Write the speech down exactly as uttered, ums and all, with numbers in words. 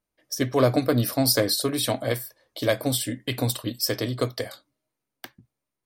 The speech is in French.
C'est pour la compagnie française Solutions F qu'il a conçu et construit cet hélicoptère.